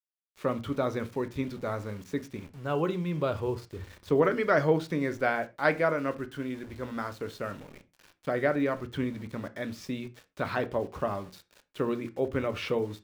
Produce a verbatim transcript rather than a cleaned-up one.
from two thousand fourteen to two thousand sixteen. Now, what do you mean by hosting? So what I mean by hosting is that I got an opportunity to become a master of ceremony. So I got the opportunity to become an M C, to hype out crowds, to really open up shows,